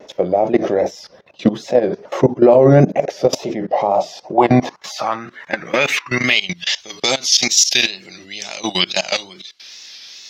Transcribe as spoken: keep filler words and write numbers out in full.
for lovely grace. You sail through glory and ecstasy we pass. Wind, sun, and earth remain. The birds sing still when we are old, are old.